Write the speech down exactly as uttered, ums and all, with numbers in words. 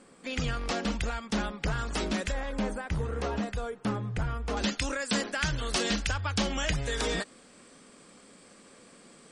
Pineando en un plan, plan, plan. Si me dejan esa curva le doy pam, pam. ¿Cuál es tu receta? No sé, está pa' comerte bien.